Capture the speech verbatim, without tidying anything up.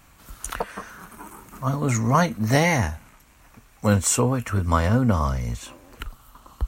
I was right there when I saw it with my own eyes.